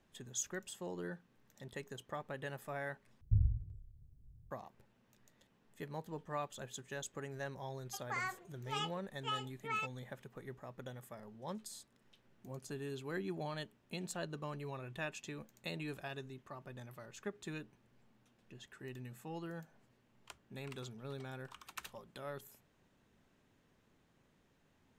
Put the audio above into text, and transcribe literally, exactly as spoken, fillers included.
to the scripts folder and take this prop identifier, prop. If you have multiple props, I suggest putting them all inside of the main one, and then you can only have to put your prop identifier once. Once it is where you want it, inside the bone you want it attached to, and you have added the prop identifier script to it, just create a new folder. Name doesn't really matter. Call it Darth.